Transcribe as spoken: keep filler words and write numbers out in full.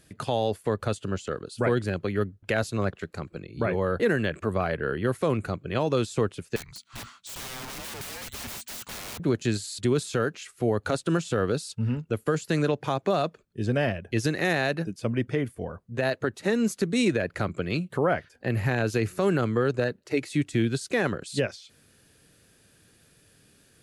call for customer service. Right. For example, your gas and electric company, right. your internet provider, your phone company, all those sorts of things. Which is do a search for customer service. Mm-hmm. The first thing that'll pop up is an ad. Is an ad that somebody paid for. That pretends to be that company. Correct. And has a phone number that takes you to the scammers. Yes.